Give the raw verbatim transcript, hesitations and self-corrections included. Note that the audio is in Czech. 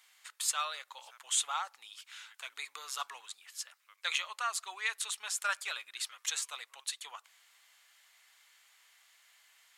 psal jako o posvátných, tak bych byl za blouznivce. Takže otázkou je, co jsme ztratili, když jsme přestali pociťovat